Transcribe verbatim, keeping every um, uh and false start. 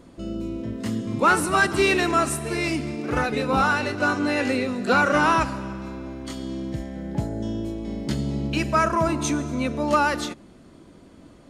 Возводили мосты, пробивали тоннели в горах, и порой чуть не плача